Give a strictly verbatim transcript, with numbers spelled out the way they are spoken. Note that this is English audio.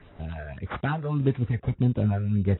uh, expand a little bit with equipment and then get